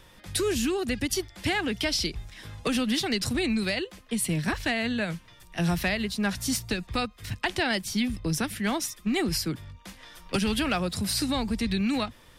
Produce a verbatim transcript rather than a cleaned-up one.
Toujours des petites perles cachées. Aujourd'hui, j'en ai trouvé une nouvelle et c'est Raphaël. Raphaël est une artiste pop alternative aux influences néo-soul. Aujourd'hui, on la retrouve souvent aux côtés de Noah,